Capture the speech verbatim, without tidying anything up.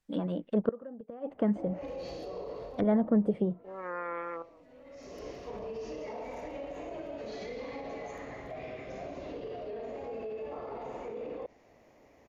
يعني الprogram بتاعي اتكنسل، اللي أنا كنت فيه.